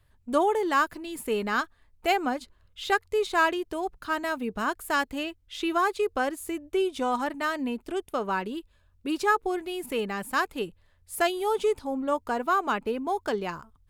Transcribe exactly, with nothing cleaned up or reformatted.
દોઢ લાખની સેના તેમજ શક્તિશાળી તોપખાના વિભાગ સાથે શિવાજી પર સિદ્દી જૌહરના નેતૃત્વવાળી બીજાપુરની સેના સાથે સંયોજિત હુમલો કરવા માટે મોકલ્યા.